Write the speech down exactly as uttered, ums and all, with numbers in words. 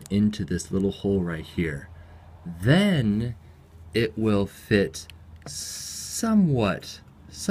into this little hole right here. Then it will fit somewhat